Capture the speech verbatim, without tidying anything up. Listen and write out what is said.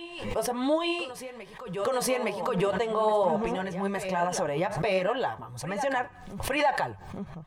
O sea, muy conocida en México. Yo, conocida en México, yo tengo opiniones muy mezcladas sobre ella, pero la vamos a mencionar. Frida Kahlo.